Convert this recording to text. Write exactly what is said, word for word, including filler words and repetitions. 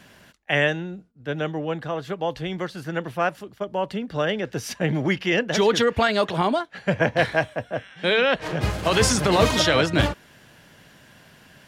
and the number one college football team versus the number five f- football team playing at the same weekend. That's Georgia are playing Oklahoma? Oh, this is the local show, isn't it?